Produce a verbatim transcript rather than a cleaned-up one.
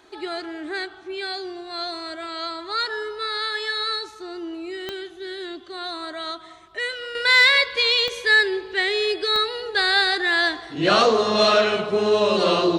Gör hep yalvara, varmayasın yüzü kara. Ümmeti sen peygambere, yalvar kul al.